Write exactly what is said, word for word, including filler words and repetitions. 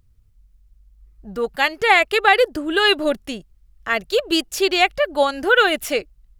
দোকানটা একেবারে ধুলোয় ভর্তি আর কি বিচ্ছিরী একটা গন্ধ রয়েছে।